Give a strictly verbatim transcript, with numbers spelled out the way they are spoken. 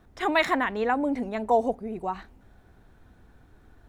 ทำไมขนาดนี้แล้วมึงถึงยังโกหกอยู่อีกวะ